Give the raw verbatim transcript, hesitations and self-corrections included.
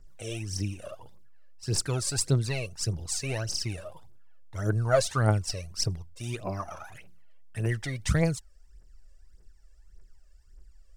A Z O. Cisco Systems Incorporated, symbol C S C O. Darden Restaurants Incorporated, symbol D R I. Energy Trans